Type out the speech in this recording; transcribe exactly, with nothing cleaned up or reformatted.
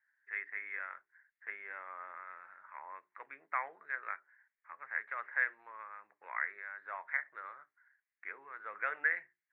thì thì thì uh, họ có biến tấu, nghĩa là họ có thể cho thêm uh, một loại uh, giò khác nữa, kiểu giò gân ấy,